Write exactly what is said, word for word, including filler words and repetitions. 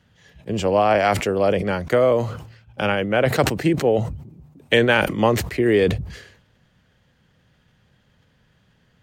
in July after letting that go. And I met a couple people in that month period